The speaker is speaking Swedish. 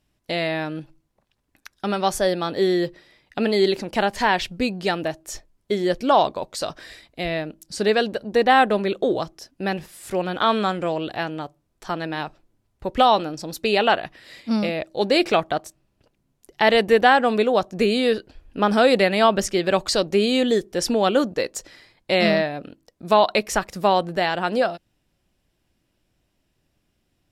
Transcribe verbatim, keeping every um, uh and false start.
eh, ja men vad säger man, i, ja men i liksom karaktärsbyggandet i ett lag också. Eh, så det är väl det där de vill åt, men från en annan roll än att han är med på planen som spelare. Mm. Eh, och det är klart att är det det där de vill åt, det är ju, man hör ju det när jag beskriver också, det är ju lite småluddigt. Eh, mm. vad, exakt vad det är han gör.